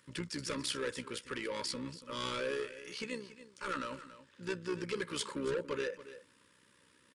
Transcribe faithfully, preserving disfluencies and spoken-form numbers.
Duke the Dumpster, I think, was pretty awesome. Uh, he didn't, I don't know. The, the, the gimmick was cool, but it,